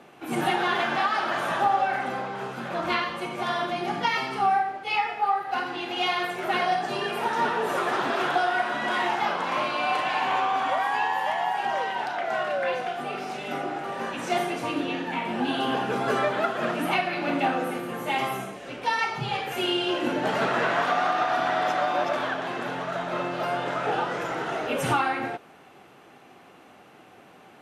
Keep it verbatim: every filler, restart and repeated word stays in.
Since I'm not a god of sport, you'll have to come in the back door. Therefore, fuck me in the ass, cause I love Jesus. Lord, what the way? It's just between you and me. Because everyone knows it's a sense that God can't see. It's hard.